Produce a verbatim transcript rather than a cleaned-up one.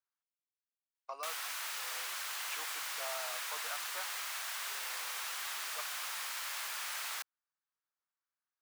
خلاص. آه، شوف انت فاضي امتى وممكن نظبط.